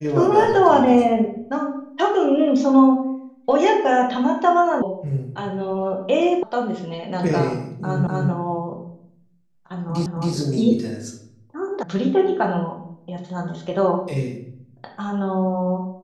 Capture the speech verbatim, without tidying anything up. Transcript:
その後はね、なん多分、その、親がたまたまなの、うん。あの、英語だったんですね。なんか、ええ、うんうん。あの、あの、ディ、ディズニーみい、たいなやつ。なんだ、ブリタニカのやつなんですけど、ええ、あの、